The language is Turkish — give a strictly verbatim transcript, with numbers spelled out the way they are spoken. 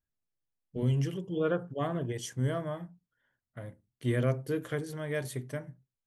Oyunculuk olarak bana geçmiyor ama hani yarattığı karizma gerçekten